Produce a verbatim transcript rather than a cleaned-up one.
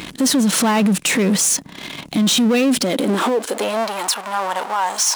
This was a flag of truce, and she waved it in the hope that the Indians would know what it was.